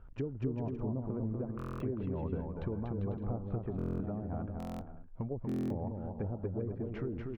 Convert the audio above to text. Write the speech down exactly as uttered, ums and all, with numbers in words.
John John will not have exact tuning order to a man who had passed such as I had. And what is more, they had the weight of truth.